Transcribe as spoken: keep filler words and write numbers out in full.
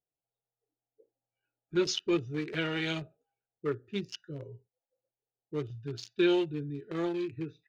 This was the area where pisco was distilled in the early history